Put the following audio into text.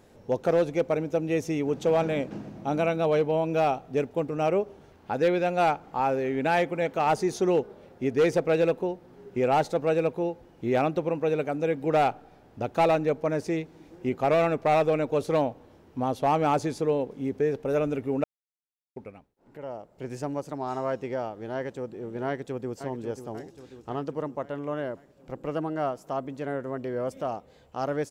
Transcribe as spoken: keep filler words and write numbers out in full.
ఒక్కరోజుకే పరిమితం చేసి ఈ ఉత్సవాల్ని అంగరంగ వైభవంగా జరుపుకుంటున్నారు. అదేవిధంగా ఆ వినాయకుని యొక్క ఆశీస్సులు ఈ దేశ ప్రజలకు, ఈ రాష్ట్ర ప్రజలకు, ఈ అనంతపురం ప్రజలకు అందరికీ కూడా దక్కాలని చెప్పనేసి ఈ కరోనాను ప్రారంభం కోసం మా స్వామి ఆశీస్సులు ఈ ప్రజలందరికీ ఉండాలనుకుంటున్నాం. ఇక్కడ ప్రతి సంవత్సరం ఆనవాయితీగా వినాయక చవితి వినాయక చవితి ఉత్సవం చేస్తాము. అనంతపురం పట్టణంలోనే ప్రప్రథమంగా స్థాపించినటువంటి వ్యవస్థ ఆర్ఎస్